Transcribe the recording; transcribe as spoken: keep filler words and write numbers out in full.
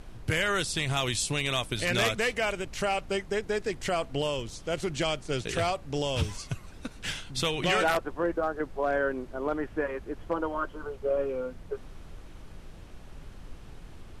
embarrassing how he's swinging off his and nuts. And they, they got it that Trout, they, they, they think Trout blows. That's what John says. Trout blows. So you're Trout's a pretty darn good player, and, and let me say, it, it's fun to watch every day. Uh,